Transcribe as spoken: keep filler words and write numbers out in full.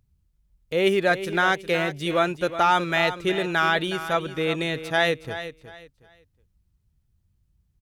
एहि रचनाकेँ जीवन्तता मैथिल नारीसभ देने छथि।